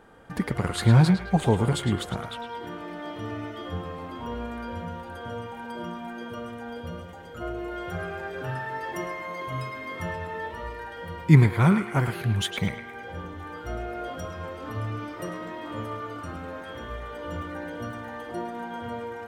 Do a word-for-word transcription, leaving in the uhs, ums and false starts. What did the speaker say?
και παρουσιάζει ο Θόδωρος Ηλουστράς. Η μεγάλη αραχιμουσική.